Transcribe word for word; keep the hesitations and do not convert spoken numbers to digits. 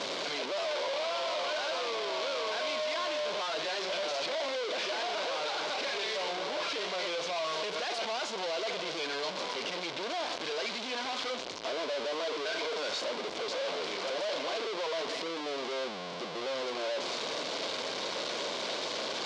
I mean, whoa, whoa, whoa. I mean, Giannis apologized. That's true. If that's possible, I'd like a D J in the room. Hey, can you do that? Do they like a D J in the house room? I know that. That might be the first. That would be the first ever. Why, why do they like filming the, the blowing of